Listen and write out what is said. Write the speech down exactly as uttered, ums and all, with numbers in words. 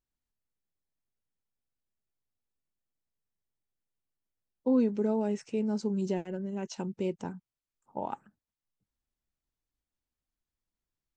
Uy, bro, es que nos humillaron en la champeta. Joa.